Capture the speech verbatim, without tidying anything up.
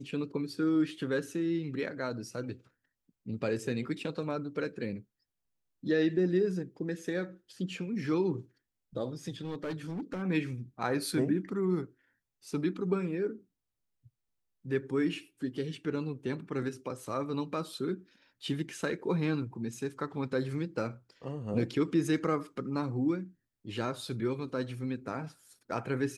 sentindo como se eu estivesse embriagado, sabe? Não parecia nem que eu tinha tomado pré-treino. E aí, beleza, comecei a sentir um enjoo. Tava sentindo vontade de vomitar mesmo. Aí Sim. subi pro, subi pro banheiro, depois fiquei respirando um tempo para ver se passava, não passou. Tive que sair correndo, comecei a ficar com vontade de vomitar. No Aham. que eu pisei pra, pra- na rua, já subiu a vontade de vomitar, atravessei